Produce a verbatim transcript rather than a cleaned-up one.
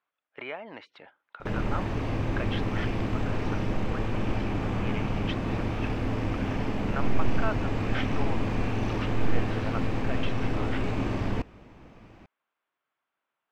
реальности, когда нам качество жизни пытается поднять нереалистичную задачу, нам показывают, что то, что является для нас качеством жизни,